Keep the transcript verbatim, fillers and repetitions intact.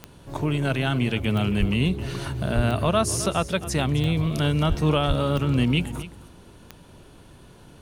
kulinariami regionalnymi e, oraz atrakcjami naturalnymi.